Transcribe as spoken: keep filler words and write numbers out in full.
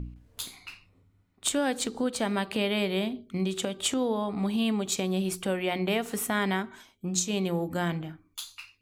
Chuo Kikuu cha Makerere ndicho chuo muhimu chenye historia ndefu sana nchini Uganda.